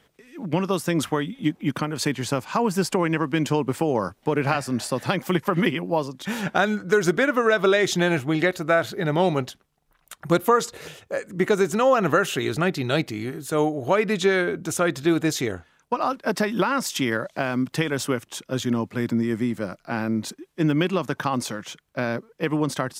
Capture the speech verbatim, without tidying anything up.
one of those things where you, you kind of say to yourself, how has this story never been told before? But it hasn't. So thankfully for me, it wasn't. And there's a bit of a revelation in it. We'll get to that in a moment. But first, because it's no anniversary, it was nineteen ninety. So why did you decide to do it this year? Well, I'll, I'll tell you, last year, um, Taylor Swift, as you know, played in the Aviva. And in the middle of the concert, uh, everyone started